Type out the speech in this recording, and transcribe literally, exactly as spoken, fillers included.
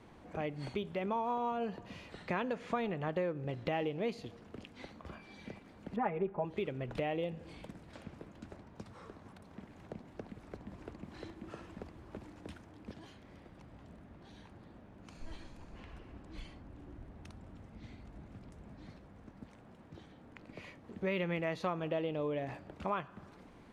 I beat them all. Can't find another medallion. Where is it? Did I already complete a medallion? Wait a minute, I saw a medallion over there. Come on.